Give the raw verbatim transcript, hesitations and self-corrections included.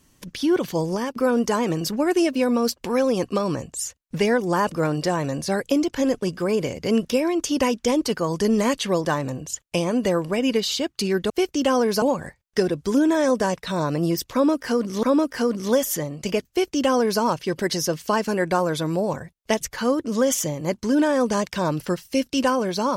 Beautiful lab-grown diamonds worthy of your most brilliant moments. Their lab-grown diamonds are independently graded and guaranteed identical to natural diamonds. And they're ready to ship to your door fifty dollars or. Go to Blue Nile dot com and use promo code, promo code LISTEN to get fifty dollars off your purchase of five hundred dollars or more. That's code LISTEN at Blue Nile dot com for fifty dollars off.